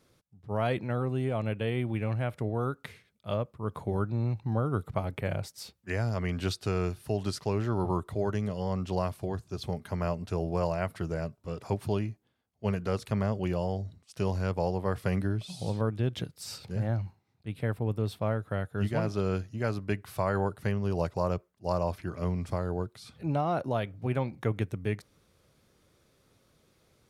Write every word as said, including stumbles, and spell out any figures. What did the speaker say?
bright and early on a day we don't have to work, up recording murder podcasts. Yeah, I mean, just to full disclosure, we're recording on July fourth. This won't come out until well after that, but hopefully when it does come out, we all still have all of our fingers. All of our digits. Yeah. yeah. Be careful with those firecrackers. You guys, a you guys a big firework family? Like light up, light off your own fireworks? Not like we don't go get the big.